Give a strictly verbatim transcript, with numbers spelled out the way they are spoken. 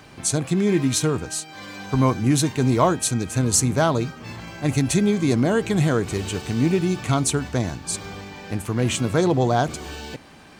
and community service, promote music and the arts in the Tennessee Valley, and continue the American heritage of community concert bands. Information available at